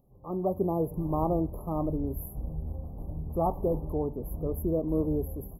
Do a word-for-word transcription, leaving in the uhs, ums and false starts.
unrecognized modern comedy is drop dead gorgeous. Go see that movie. It's just